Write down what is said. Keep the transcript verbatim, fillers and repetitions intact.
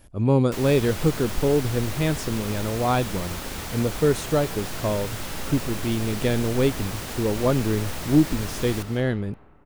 A moment later, Hooker pulled him handsomely on a wide one, and the first strike was called, Cooper being again awakened to a wondering, whooping state of merriment.